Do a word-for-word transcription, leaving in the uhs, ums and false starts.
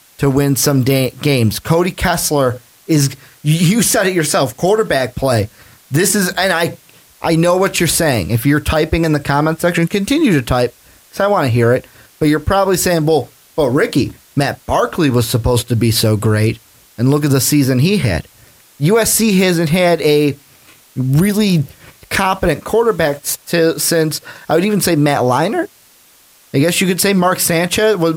to win some da- games. Cody Kessler is, you said it yourself, quarterback play. This is, and I I know what you're saying. If you're typing in the comment section, continue to type, because I want to hear it. But you're probably saying, well, well, Ricky, Matt Barkley was supposed to be so great, and look at the season he had. U S C hasn't had a really competent quarterback to, since, I would even say Matt Leinart. I guess you could say Mark Sanchez. Was